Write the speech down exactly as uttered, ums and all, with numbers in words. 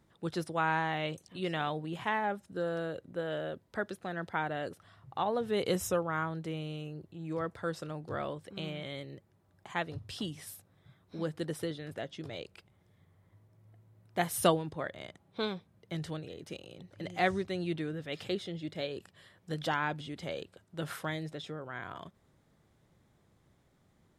which is why, you know, we have the the Purpose Planner products. All of it is surrounding your personal growth mm-hmm. and having peace with the decisions that you make. That's so important hmm. in twenty eighteen. And yes. everything you do, the vacations you take, the jobs you take, the friends that you're around.